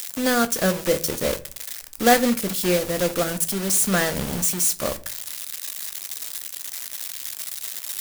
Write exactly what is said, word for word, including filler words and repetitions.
Not a bit of it. Levin could hear that Oblonsky was smiling as he spoke.